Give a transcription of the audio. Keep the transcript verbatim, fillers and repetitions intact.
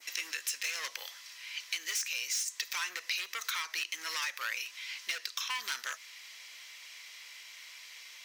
everything that's available. In this case, to find the paper copy in the library, note the call number